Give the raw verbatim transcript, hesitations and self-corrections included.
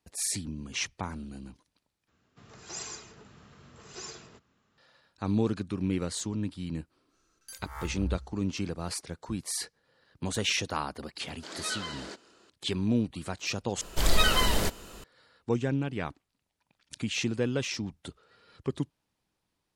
zim spannen. A morgen dormiva a sonnechina, appasciando a culongela pastra a quiz, ma s'è scetata per chiaritta sina, che muti faccia tosto. Voglio annarià, che scilla dell'asciutto, per tutto